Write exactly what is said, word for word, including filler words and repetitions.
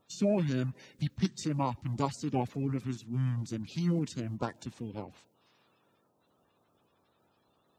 saw him, he picked him up and dusted off all of his wounds and healed him back to full health.